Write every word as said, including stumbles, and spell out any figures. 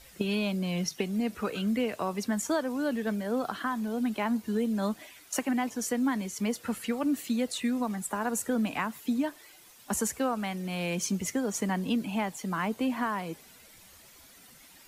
Det er en øh, spændende pointe, og hvis man sidder derude og lytter med og har noget, man gerne vil byde ind med, så kan man altid sende mig en sms på fjorten fireogtyve, hvor man starter besked med R fire, og så skriver man øh, sin besked og sender den ind her til mig. Det har et